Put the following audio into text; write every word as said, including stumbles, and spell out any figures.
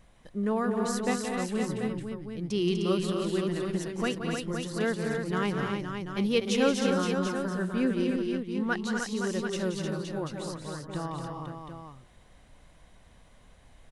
nor respect for women. Indeed, most of the women of his acquaintance were deserving of Nailah, and he had chosen them for her beauty, much as he would have chosen a horse or a dog.